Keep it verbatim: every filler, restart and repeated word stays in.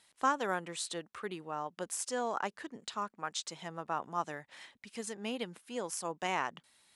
Father understood pretty well, but still I couldn't talk much to him about Mother because it made him feel so bad.